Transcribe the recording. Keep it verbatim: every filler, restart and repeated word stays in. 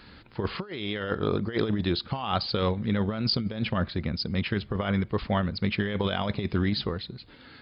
for free or greatly reduced cost. So, you know, run some benchmarks against it. Make sure it's providing the performance. Make sure you're able to allocate the resources.